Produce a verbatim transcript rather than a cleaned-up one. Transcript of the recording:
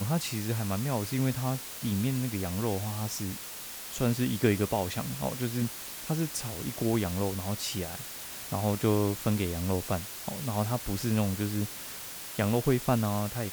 它其实还蛮妙的，是因为它里面那个羊肉的话，它是算是一个一个爆香哦，就是它是炒一锅羊肉，然后起来，然后就分给羊肉饭哦，然后它不是那种就是羊肉烩饭啊，它也